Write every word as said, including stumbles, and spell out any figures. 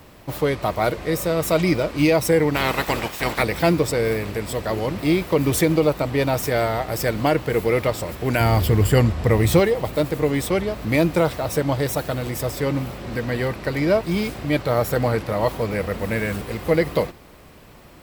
fue tapar esa salida y hacer una reconducción alejándose del, del socavón y conduciéndolas también hacia, hacia el mar, pero por otra zona. Una solución provisoria, bastante provisoria, mientras hacemos esa canalización de mayor calidad y mientras hacemos el trabajo de reponer el, el colector.